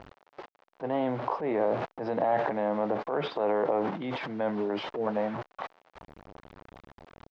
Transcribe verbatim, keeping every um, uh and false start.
The name Clea is an acronym of the first letter of each member's forename.